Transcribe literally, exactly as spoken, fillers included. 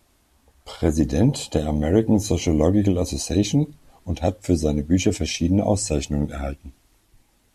Präsident der American Sociological Association und hat für seine Bücher verschiedene Auszeichnungen erhalten.